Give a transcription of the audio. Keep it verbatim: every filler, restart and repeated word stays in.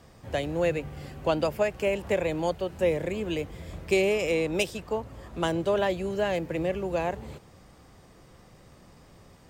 Cuando fue aquel terremoto terrible que eh, México mandó la ayuda en primer lugar.